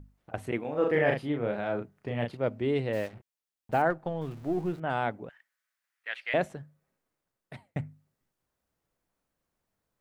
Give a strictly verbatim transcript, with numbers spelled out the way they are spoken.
A segunda alternativa, a alternativa B é dar com os burros na água. Você acha que é essa?